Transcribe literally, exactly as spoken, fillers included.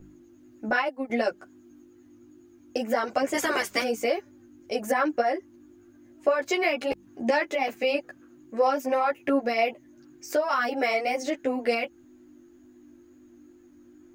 Bye good luck. Example से समझते हैं इसे। Example, fortunately the traffic was not to bad so I managed to get